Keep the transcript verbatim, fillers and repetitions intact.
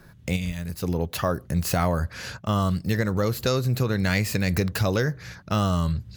and it's a little tart and sour. Um, you're going to roast those until they're nice and a good color. Um,